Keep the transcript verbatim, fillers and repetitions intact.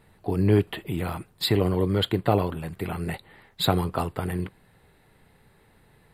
kuin nyt, ja silloin on ollut myöskin taloudellinen tilanne samankaltainen.